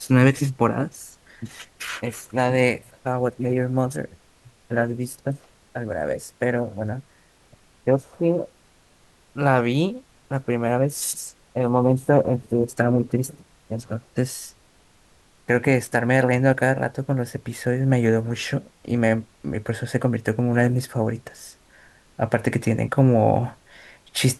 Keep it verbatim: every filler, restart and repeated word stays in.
nueve temporadas. Es la de How I Met Your Mother. ¿La has visto alguna vez? Pero bueno, yo sí la vi la primera vez en un momento en que estaba muy triste. Entonces, creo que estarme riendo a cada rato con los episodios me ayudó mucho y me, y por eso se convirtió como una de mis favoritas. Aparte que tienen como chistes